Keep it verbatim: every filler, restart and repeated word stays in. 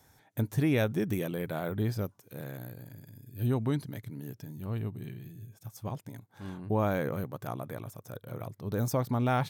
En tredje del är det där, och det är så att eh, jag jobbar ju inte med ekonomi, utan jag jobbar ju i statsförvaltningen. Mm. Och jag har jobbat i alla delar, så att säga, överallt. Och det är en sak som man lär